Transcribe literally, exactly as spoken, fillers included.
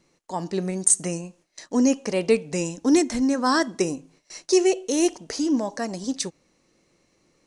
compliments दें, उन्हें credit दें, उन्हें धन्यवाद दें कि वे एक भी मौका नहीं चूक